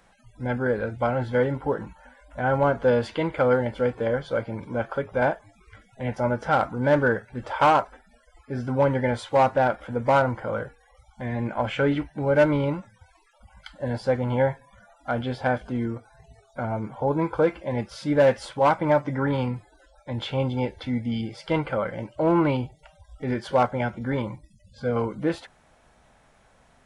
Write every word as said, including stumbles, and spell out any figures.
Remember, at the bottom is very important. And I want the skin color, and it's right there, so I can left click that, and it's on the top. Remember, the top is the one you're going to swap out for the bottom color. And I'll show you what I mean in a second here. I just have to um, hold and click, and it's see that it's swapping out the green and changing it to the skin color, and only is it swapping out the green. So this